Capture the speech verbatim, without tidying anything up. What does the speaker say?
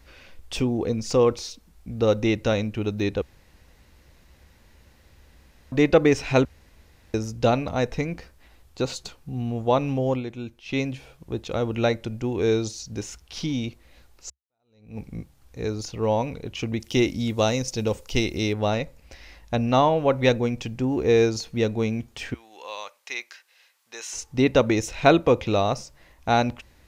to insert the data into the data. Database help is done, I think. Just one more little change which I would like to do is this key spelling is wrong. It should be K E Y instead of K A Y. And now what we are going to do is we are going to uh, take this database helper class and